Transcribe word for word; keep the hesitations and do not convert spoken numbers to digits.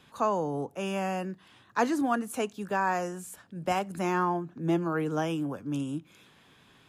Cole, and I just wanted to take you guys back down memory lane with me.